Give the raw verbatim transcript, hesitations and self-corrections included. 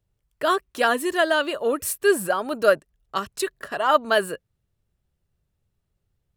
کانٛہہ کیٛاز رلاوِ اوٹس تہٕ زامُت دۄد؟ اتھ چھُ خراب مزٕ۔